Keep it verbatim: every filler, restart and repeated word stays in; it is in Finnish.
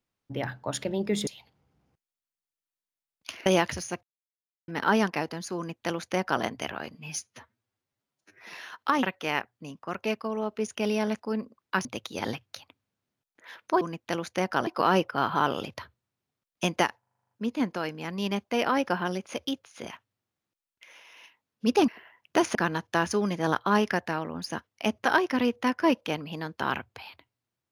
koskeviin kysymyksiin. Tässä jaksossa me ajankäytön suunnittelusta ja kalenteroinnista. Aika tärkeä niin korkeakouluopiskelijalle kuin asiantekijällekin. Voi suunnittelusta ja kalenteroinnista aikaa hallita. Entä miten toimia niin, ettei aika hallitse itseä? Miten tässä kannattaa suunnitella aikataulunsa, että aika riittää kaikkeen, mihin on tarpeen?